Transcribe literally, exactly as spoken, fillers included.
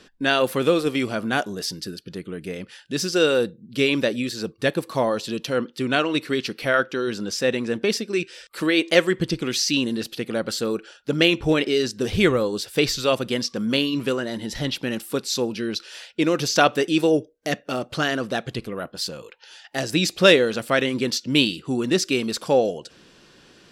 Now, for those of you who have not listened to this particular game, this is a game that uses a deck of cards to determine to not only create your characters and the settings and basically create every particular scene in this particular episode. The main point is the heroes faces off against the main villain and his henchmen and foot soldiers in order to stop the evil ep- uh, plan of that particular episode. As these players are fighting against me, who in this game is called